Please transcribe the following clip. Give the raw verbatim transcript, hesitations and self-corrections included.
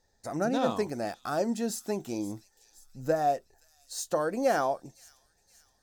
I'm not no. even thinking that. I'm just thinking that starting out,